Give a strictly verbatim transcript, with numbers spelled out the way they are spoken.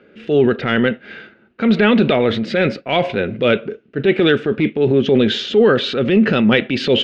full retirement comes down to dollars and cents often, but particularly for people whose only source of income might be Social